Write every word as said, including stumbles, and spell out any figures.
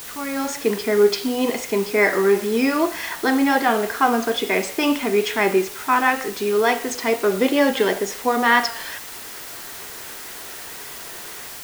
tutorial, skincare routine, skincare review. Let me know down in the comments what you guys think. Have you tried these products? Do you like this type of video? Do you like this format?